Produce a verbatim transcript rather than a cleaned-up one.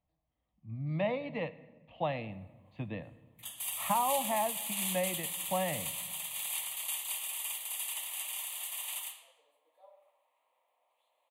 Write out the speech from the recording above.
made it plain to them. How has he made it plain?